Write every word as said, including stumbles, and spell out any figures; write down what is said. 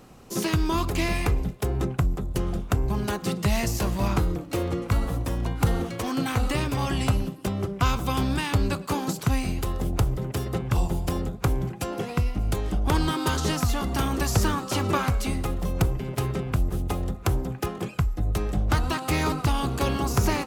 C'est moquer, on a dû décevoir. On a démoli avant même de construire. Oh. On a marché sur tant de sentiers battus. Attaqué autant que l'on sait